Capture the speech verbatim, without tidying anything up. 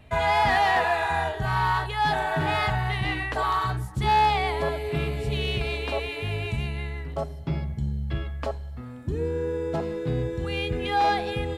When you're in